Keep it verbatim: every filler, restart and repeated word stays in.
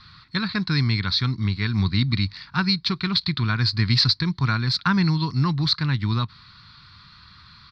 El agente de inmigración Miguel Mudibri ha dicho que los titulares de visas temporales a menudo no buscan ayuda